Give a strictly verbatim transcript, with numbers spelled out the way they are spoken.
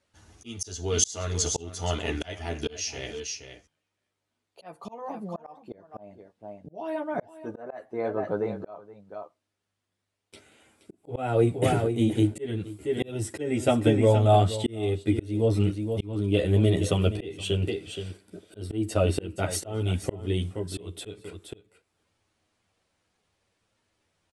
Inter's worst signings of all time, and they've had their share. Have Kolarov and Wanocchia playing. Why on earth did they let Diego Godin go? Wow, he, wow, he, he didn't. He didn't. There was clearly something clearly wrong last wrong year last because he wasn't. He wasn't, he wasn't getting the minutes on the pitch, and, and as Vito said, Bastoni probably probably sort of took. Sort of took